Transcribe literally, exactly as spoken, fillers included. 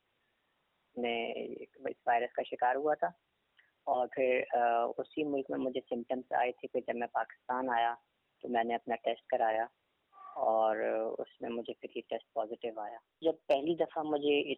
में इस वायरस का शिकार हुआ था। और फिर उसी मुल्क में मुझे सिम्टम्स आए थे। फिर जब मैं पाकिस्तान आया तो मैंने अपना टेस्ट कराया और उसमें मुझे फिर टेस्ट पॉजिटिव आया। जब पहली दफ़ा मुझे इस